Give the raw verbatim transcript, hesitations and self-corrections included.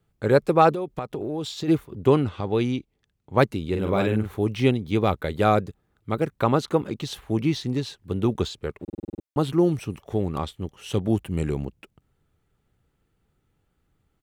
رٮ۪تہٕ وادو پتہٕ اوس صرف دۄن ہوٲیی وتہِ یِنہٕ والٮ۪ن فوجِین یہِ واقعہٕ یاد، مگر کم از کم أکِس فوجی سٕنٛدِس بندوقس پٮ۪ٹھ اوس مظلوم سُنٛد خوٗن آسنُک ثبوٗت مِلیومُت۔